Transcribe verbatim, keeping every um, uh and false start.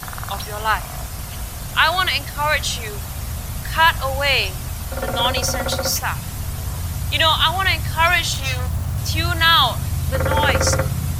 of your life. I want to encourage you, cut away the non-essential stuff. You know, I want to encourage you, tune out the noise